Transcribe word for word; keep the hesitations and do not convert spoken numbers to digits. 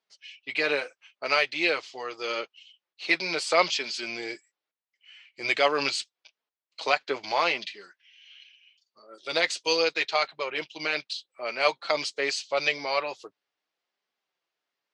you get a an idea for the hidden assumptions in the in the government's collective mind here. Uh, the next bullet, they talk about implement an outcomes-based funding model for